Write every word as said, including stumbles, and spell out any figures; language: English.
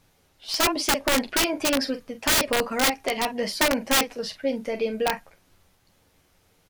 Subsequent printings with the typo corrected have the song titles printed in black.